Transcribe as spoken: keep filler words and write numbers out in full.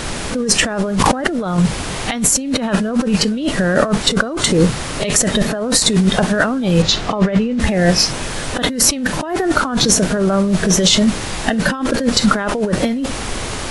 who was traveling quite alone, and seemed to have nobody to meet her or to go to, except a fellow student of her own age, already in Paris, but who seemed quite unconscious of her lonely position, and competent to grapple with any